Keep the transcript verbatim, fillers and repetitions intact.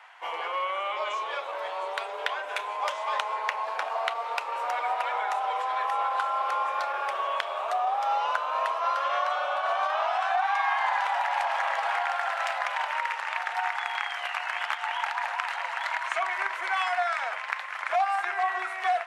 Som i din finale, Maximum Respekt!